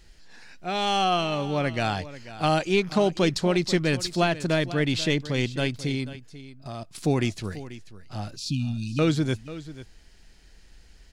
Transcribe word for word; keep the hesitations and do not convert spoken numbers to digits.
Oh, what a guy. What a guy. Uh, Ian Cole uh, played twenty-two played minutes flat minutes tonight. Flat Brady Shea played nineteen forty-three. Uh, uh, so those are the... Those are the